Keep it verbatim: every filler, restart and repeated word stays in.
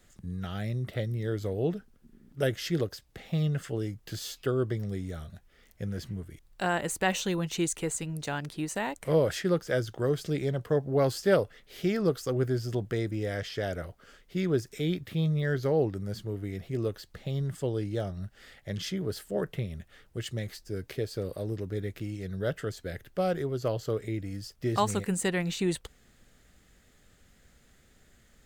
nine, ten years old. Like, she looks painfully, disturbingly young in this movie. Uh, especially when she's kissing John Cusack. Oh, she looks as grossly inappropriate. Well, still, he looks like with his little baby ass shadow. He was eighteen years old in this movie, and he looks painfully young. And she was fourteen, which makes the kiss a, a little bit icky in retrospect. But it was also eighties Disney. Also considering she was